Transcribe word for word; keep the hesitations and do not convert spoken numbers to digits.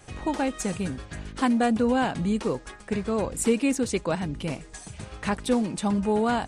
포괄적인 한반도와 미국 그리고 세계 소식과 함께 각종 정보와